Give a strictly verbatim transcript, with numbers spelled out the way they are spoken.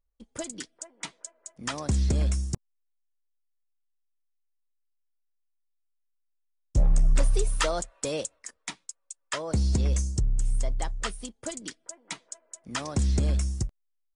Pretty. No shit. Pussy so thick. Oh shit. Said that pussy pretty. No shit.